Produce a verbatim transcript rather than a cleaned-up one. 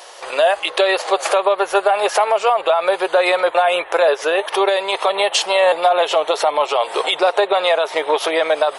I to jest podstawowe zadanie samorządu, a my wydajemy na imprezy, które niekoniecznie należą do samorządu. I dlatego nieraz nie głosujemy nad